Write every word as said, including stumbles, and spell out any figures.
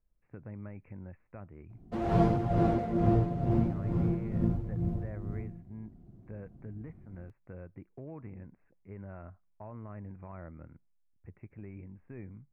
that they make in this study, the idea that there is n- the the listeners, the the audience in a online environment, particularly in Zoom,